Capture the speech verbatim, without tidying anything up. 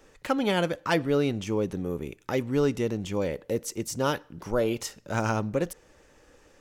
Coming out of it, I really enjoyed the movie. I really did enjoy it. It's it's not great, um, but it's